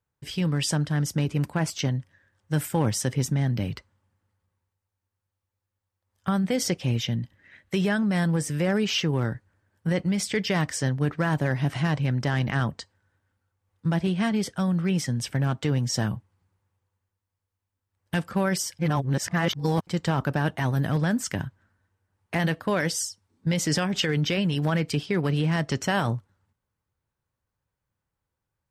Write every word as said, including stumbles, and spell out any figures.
humor sometimes made him question the force of his mandate. On this occasion, the young man was very sure that Mister Jackson would rather have had him dine out, but he had his own reasons for not doing so. Of course, he had to talk about Ellen Olenska, and of course, Missus Archer and Janie wanted to hear what he had to tell.